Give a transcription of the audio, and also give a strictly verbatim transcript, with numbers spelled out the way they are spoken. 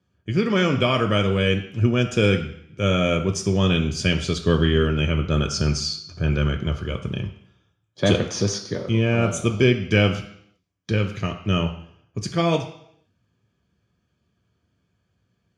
Including my own daughter, by the way, who went to, uh, what's the one in San Francisco every year, and they haven't done it since the pandemic, and I forgot the name. San Francisco. Yeah, it's the big dev, dev con, no. What's it called?